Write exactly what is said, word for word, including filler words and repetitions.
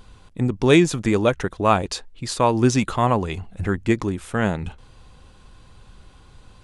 In the blaze of the electric light, he saw Lizzie Connolly and her giggly friend.